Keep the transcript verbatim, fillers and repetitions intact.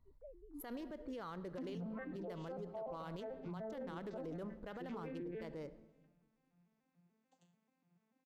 சமீபத்திய ஆண்டுகளில் இந்த மல்யுத்த பாணி மற்ற நாடுகளிலும் பிரபலமாகிவிட்டது.